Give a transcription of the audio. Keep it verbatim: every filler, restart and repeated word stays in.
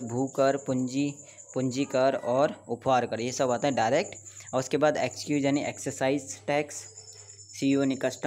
भूकर, पूंजी, पूंजीकर और उपहार कर, ये सब आता है डायरेक्ट। और उसके बाद एक्सक्यूज यानी एक्सरसाइज टैक्स, सीईओ यानी कस्टम